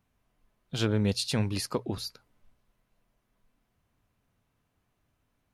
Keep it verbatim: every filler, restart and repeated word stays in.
Żeby mieć cię blisko ust.